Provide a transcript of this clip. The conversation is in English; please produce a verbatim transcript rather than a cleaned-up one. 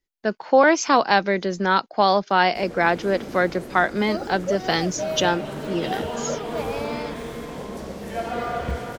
The course, however, does not qualify a graduate for Department of Defense jump units.